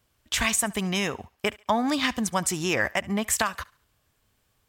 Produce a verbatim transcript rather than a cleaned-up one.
Try something new. It only happens once a year at Knix dot com.